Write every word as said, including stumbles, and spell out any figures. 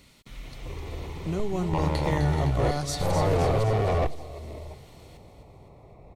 No one will care a brass farthing.